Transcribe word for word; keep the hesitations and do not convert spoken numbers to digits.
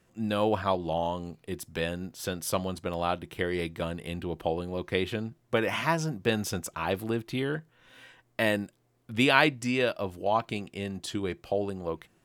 know how long it's been since someone's been allowed to carry a gun into a polling location, but it hasn't been since I've lived here. And the idea of walking into a polling location